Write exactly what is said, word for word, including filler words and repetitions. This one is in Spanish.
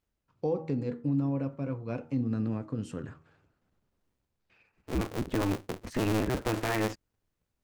o tener una hora para jugar en una nueva consola. No, yo, sí, mi respuesta es